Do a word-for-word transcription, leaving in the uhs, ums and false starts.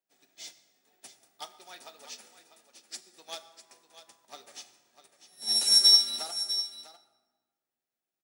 আমি তোমায় ভালোবাসি, শুধু তোমার তোমার ভালোবাসি।